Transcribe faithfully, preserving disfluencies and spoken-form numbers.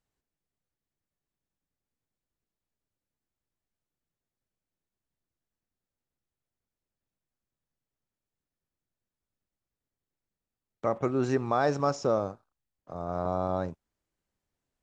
Para produzir mais maçã. Ah,